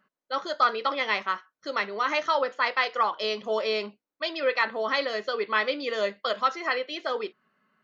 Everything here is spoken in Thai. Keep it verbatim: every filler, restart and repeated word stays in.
แล้วคือตอนนี้ต้องยังไงคะคือหมายถึงว่าให้เข้าเว็บไซต์ไปกรอกเองโทรเองไม่มีบริการโทรให้เลย Service Mind ไม่มีเลยเปิด Hospitality Service